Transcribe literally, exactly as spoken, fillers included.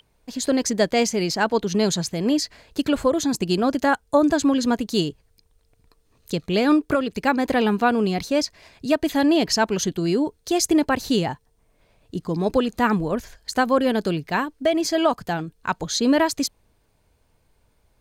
Τουλάχιστον εξήντα τέσσερις από τους νέους ασθενείς κυκλοφορούσαν στην κοινότητα όντας μολυσματικοί. Και πλέον προληπτικά μέτρα λαμβάνουν οι αρχές για πιθανή εξάπλωση του ιού και στην επαρχία. Η κομμόπολη Tamworth στα βορειοανατολικά μπαίνει σε lockdown από σήμερα στις